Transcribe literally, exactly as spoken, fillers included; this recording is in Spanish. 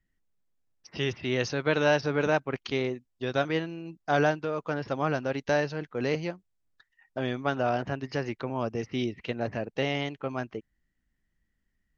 Sí, sí, eso es verdad, eso es verdad, porque yo también hablando, cuando estamos hablando ahorita de eso del colegio, a mí me mandaban sándwiches así como decís, que en la sartén, con mantequilla.